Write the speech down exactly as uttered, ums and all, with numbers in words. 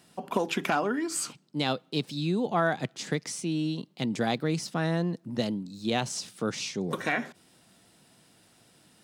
Pop culture calories? Now, if you are a Trixie and Drag Race fan, then yes, for sure. Okay.